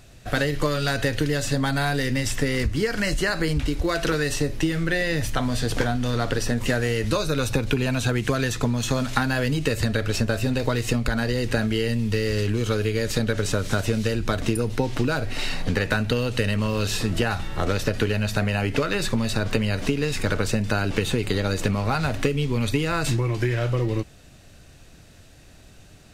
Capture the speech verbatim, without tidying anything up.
Para ir con la tertulia semanal en este viernes ya veinticuatro de septiembre, estamos esperando la presencia de dos de los tertulianos habituales, como son Ana Benítez en representación de Coalición Canaria y también de Luis Rodríguez en representación del Partido Popular. Entre tanto, tenemos ya a dos tertulianos también habituales, como es Artemi Artiles, que representa al P S O E y que llega desde Mogán. Artemi, buenos días. Buenos días, Álvaro. Buenos